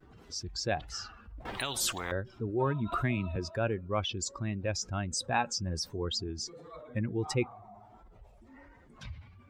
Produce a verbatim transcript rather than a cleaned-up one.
Success. Elsewhere, the war in Ukraine has gutted Russia's clandestine Spetsnaz forces, and it will take